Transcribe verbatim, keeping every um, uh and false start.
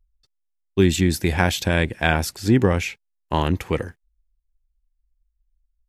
please use the hashtag AskZBrush on Twitter.